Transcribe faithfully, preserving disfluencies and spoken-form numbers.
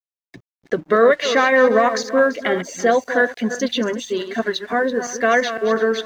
The Berwickshire, Roxburgh and Selkirk constituency covers part of the Scottish Borders